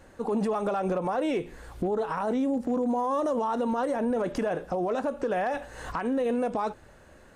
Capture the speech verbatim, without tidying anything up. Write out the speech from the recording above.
கொஞ்சம் வாங்கலாங்கிற மாதிரி ஒரு அறிவுபூர்வமான வாதம் மாதிரி அண்ணன் வைக்கிறார். உலகத்தில் அண்ணன் என்ன பார்க்க